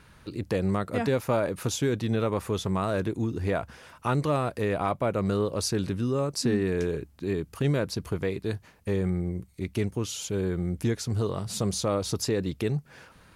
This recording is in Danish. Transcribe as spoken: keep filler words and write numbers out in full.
i Danmark, og ja. derfor forsøger de netop at få så meget af det ud her. Andre øh, arbejder med at sælge det videre til mm. øh, primært til private øh, genbrugsvirksomheder, øh, som så sorterer det igen.